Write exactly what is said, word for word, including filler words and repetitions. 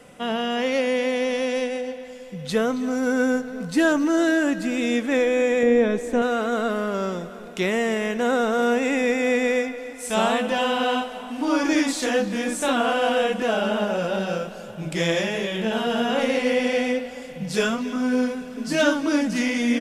जम जम जीवे असा कहना है साडा मुर्शद साडा गहना है जम जम जी